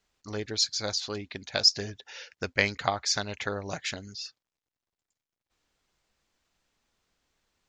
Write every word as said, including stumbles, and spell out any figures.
later successfully contested the Bangkok senator elections.